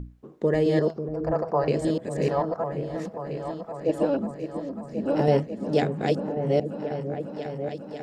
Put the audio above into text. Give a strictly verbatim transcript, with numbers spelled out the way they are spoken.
Por ahí algo, creo que podría ser un deseo. A ver, ya, ahí.